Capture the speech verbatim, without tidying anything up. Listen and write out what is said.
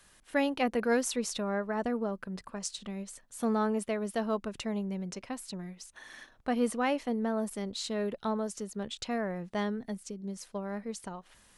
Frank at the grocery store rather welcomed questioners, so long as there was the hope of turning them into customers. But his wife and Millicent showed almost as much terror of them as did Miss Flora herself.